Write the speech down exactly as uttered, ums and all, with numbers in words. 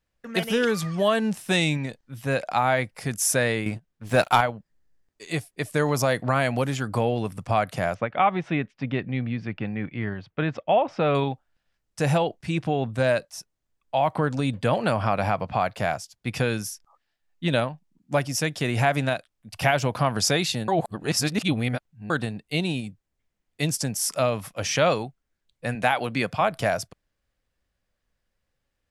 If there is one thing that I could say that I, if if there was like, Ryan, what is your goal of the podcast? Like, obviously it's to get new music in new ears, but it's also to help people that awkwardly don't know how to have a podcast because, you know, like you said, Kitty, having that casual conversation is in any instance of a show, and that would be a podcast.